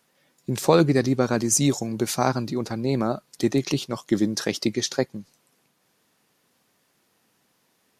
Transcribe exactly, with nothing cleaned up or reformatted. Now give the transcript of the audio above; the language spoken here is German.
Infolge der Liberalisierung befahren die Unternehmer lediglich noch gewinnträchtige Strecken.